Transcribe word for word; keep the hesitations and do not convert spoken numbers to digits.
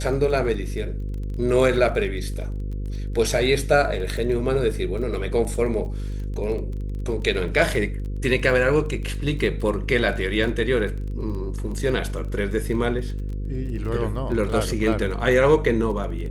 pasando la medición, no es la prevista. Pues ahí está el genio humano de decir, bueno, no me conformo con, con que no encaje. Tiene que haber algo que explique por qué la teoría anterior mmm, funciona hasta tres decimales y, y luego no. Los claro, dos siguientes claro. no. Hay algo que no va bien.